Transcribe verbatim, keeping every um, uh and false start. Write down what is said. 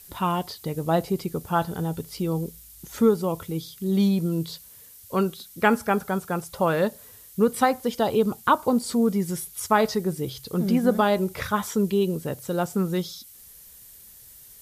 Part, der gewalttätige Part in einer Beziehung, fürsorglich, liebend und ganz, ganz, ganz, ganz toll. Nur zeigt sich da eben ab und zu dieses zweite Gesicht. Und mhm. diese beiden krassen Gegensätze lassen sich